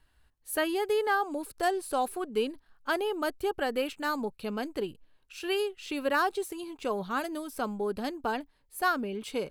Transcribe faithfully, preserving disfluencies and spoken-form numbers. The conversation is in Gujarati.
સય્યદિના મુફદ્દલ સૌફુદ્દીન અને મધ્ય પ્રદેશના મુખ્યમંત્રી શ્રી શિવરાજસિંહ ચૌહાણનું સંબોધન પણ સામેલ છે.